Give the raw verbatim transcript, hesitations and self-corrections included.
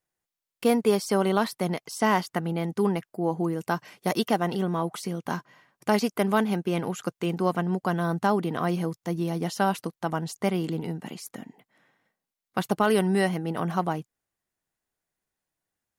Kenties se oli lasten säästäminen tunnekuohuilta ja ikävän ilmauksilta, tai sitten vanhempien uskottiin tuovan mukanaan taudin aiheuttajia ja saastuttavan steriilin ympäristön. Vasta paljon myöhemmin on havaittu,